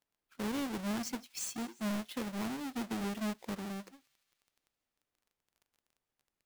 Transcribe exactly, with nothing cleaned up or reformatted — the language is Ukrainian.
Фурії відносять всі не червоні ювелірні коронки.